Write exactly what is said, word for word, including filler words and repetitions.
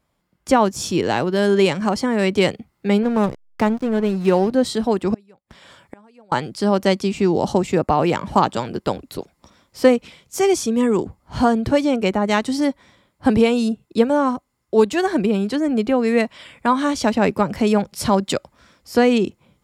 叫起来，我的脸好像有一点没那么干净，有点油的时候我就会用，然后用完之后再继续我后续的保养化妆的动作。所以这个洗面乳很推荐给大家，就是很便宜，也没有，我觉得很便宜，就是你六个月，然后它小小一罐可以用超久，所以